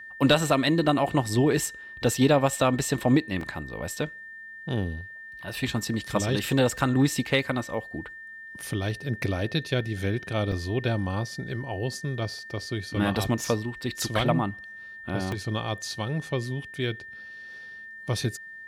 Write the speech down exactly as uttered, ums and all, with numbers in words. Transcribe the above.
Und dass es am Ende dann auch noch so ist, dass jeder was da ein bisschen von mitnehmen kann, so, weißt du? Hm. Das finde ich schon ziemlich krass. Und ich finde, das kann Louis C K kann das auch gut. Vielleicht entgleitet ja die Welt gerade so dermaßen im Außen, dass, dass durch so eine naja, dass Art man versucht, sich Zwang, zu klammern. Ja, dass ja. durch so eine Art Zwang versucht wird, was jetzt